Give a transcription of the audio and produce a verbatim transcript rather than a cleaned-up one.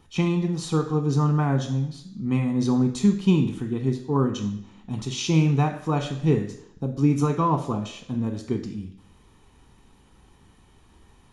Chained in the circle of his own imaginings, man is only too keen to forget his origin and to shame that flesh of his that bleeds like all flesh and that is good to eat.